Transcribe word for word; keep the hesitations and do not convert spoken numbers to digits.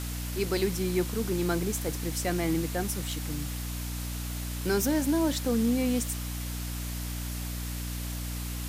ибо люди ее круга не могли стать профессиональными танцовщиками. Но Зоя знала, что у нее есть